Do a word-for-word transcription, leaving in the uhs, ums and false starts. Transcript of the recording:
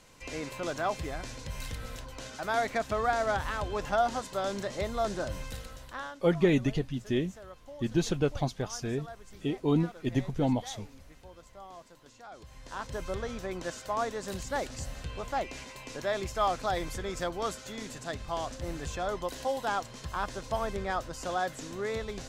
in Philadelphia. America Ferrera out with her husband in London. Olga est décapitée, les deux soldats transpercés, et Own est découpé en morceaux. After believing the spiders and snakes were fake. The Daily Star claims Sunita was due to take part in the show, but pulled out after finding out the celebs really